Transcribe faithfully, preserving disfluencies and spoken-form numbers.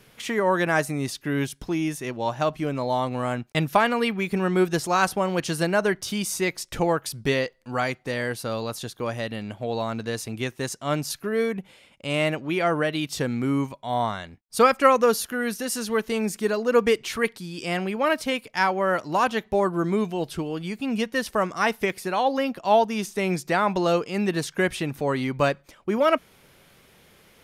Make sure you're organizing these screws, please. It will help you in the long run. And finally, we can remove this last one, which is another T six Torx bit right there. So let's just go ahead and hold on to this and get this unscrewed, and we are ready to move on. So after all those screws, this is where things get a little bit tricky, and we want to take our logic board removal tool. You can get this from iFixit. I'll link all these things down below in the description for you, but we want to